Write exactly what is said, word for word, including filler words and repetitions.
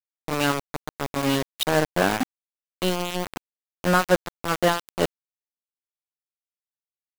miałam przerwę i nawet rozmawiałam